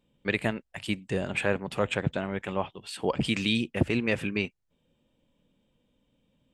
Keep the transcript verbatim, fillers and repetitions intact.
امريكان اكيد، انا مش عارف، ما اتفرجتش على كابتن امريكان لوحده، بس هو اكيد ليه فيلم مية في المية.